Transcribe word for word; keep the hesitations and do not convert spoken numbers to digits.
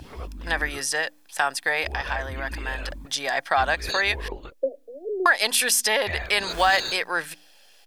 Never used it. Sounds great. I highly recommend G I products for you. More interested in what it reveals